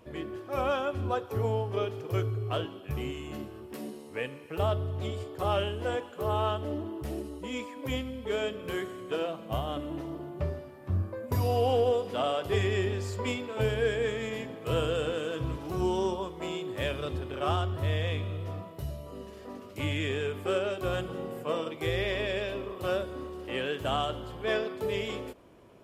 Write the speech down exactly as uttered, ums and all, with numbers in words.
Mit hem wat jonge druk alt lieb, wenn platt ich kalle kann, ich min genüchte han. Jo, dat is min Öben, wo min Herd dran hängt. Hier würden vergehre, till dat wird nicht